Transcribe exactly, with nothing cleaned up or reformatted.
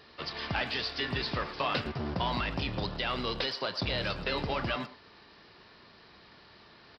I just did this for fun. All my people download this, let's get a billboard number.